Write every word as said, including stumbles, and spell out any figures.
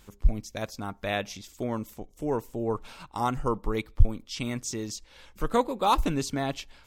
points. That's not bad. She's four and four, four of four on her break point chances. For Coco Gauff in this match,